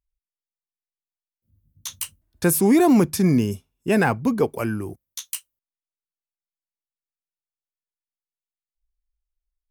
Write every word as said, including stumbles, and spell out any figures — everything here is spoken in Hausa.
Taswirar mutum ne yana buga ƙwallo.